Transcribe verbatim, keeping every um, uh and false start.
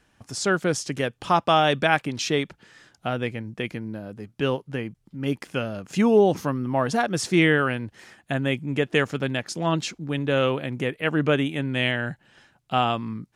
off the surface to get Popeye back in shape. Uh, they can they can uh, they build they make the fuel from the Mars atmosphere, and and they can get there for the next launch window and get everybody in there. Um,